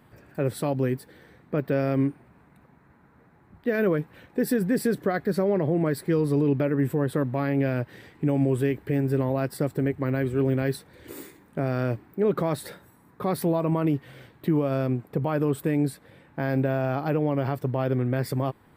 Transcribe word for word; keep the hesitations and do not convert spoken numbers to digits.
out of saw blades. But um, yeah, anyway, this is this is practice. I want to hone my skills a little better before I start buying uh, you know, mosaic pins and all that stuff to make my knives really nice. Uh, it'll cost cost a lot of money to um, to buy those things, and uh, I don't want to have to buy them and mess them up.